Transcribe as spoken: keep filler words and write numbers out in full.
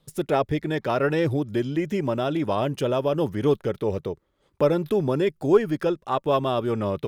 ટ્રાફિકને કારણે હું દિલ્હીથી મનાલી વાહન ચલાવવાનો વિરોધ કરતો હતો, પરંતુ મને કોઈ વિકલ્પ આપવામાં આવ્યો ન હતો.